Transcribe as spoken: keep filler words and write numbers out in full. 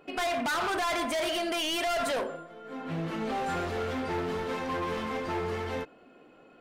పై bomb దాడి జరిగింది ఈ రోజు.